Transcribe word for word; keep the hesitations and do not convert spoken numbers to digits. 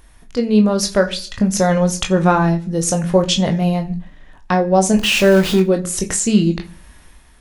Nemo's first concern was to revive this unfortunate man. I wasn't sure he would succeed.